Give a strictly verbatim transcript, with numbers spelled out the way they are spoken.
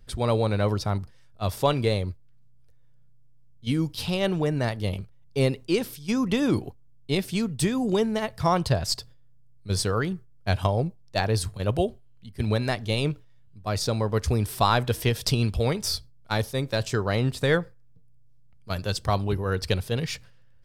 one oh one in overtime, a fun game. You can win that game. And if you do, if you do win that contest, Missouri at home, that is winnable. You can win that game by somewhere between five to fifteen points. I think that's your range there. That's probably where it's going to finish.